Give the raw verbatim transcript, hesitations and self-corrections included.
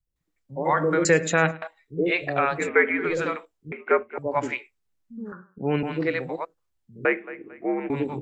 बहुत से अच्छा एक एक कप कॉफी वो उनके लिए बहुत लाइक वो उनको